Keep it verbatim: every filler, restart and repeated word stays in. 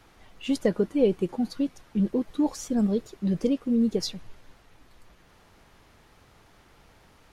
Juste à côté a été construite une haute tour cylindrique de télécommunications.